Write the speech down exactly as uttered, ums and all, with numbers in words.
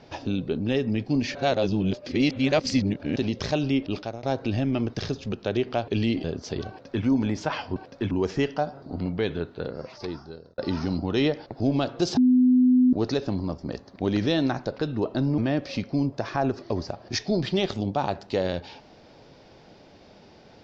البنادم ما يكونش رازول في نفسه اللي تخلي القرارات الهامه ما تتخذش بالطريقه اللي تصير. اليوم اللي صحوا الوثيقه ومبادره السيد رئيس الجمهوريه هما تسعه وثلاثه منظمات، ولذا نعتقد انه ما باش يكون تحالف اوسع. شكون باش ناخذوا من بعد ك